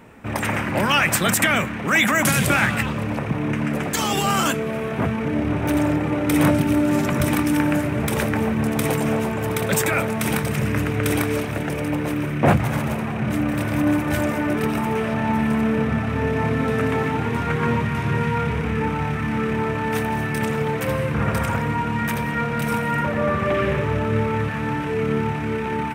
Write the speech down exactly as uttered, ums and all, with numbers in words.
All right, let's go. Regroup and back. Go on! Let's go.